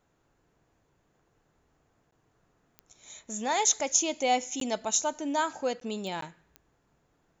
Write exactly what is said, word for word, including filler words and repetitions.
знаешь кочеты афина пошла ты нахуй от меня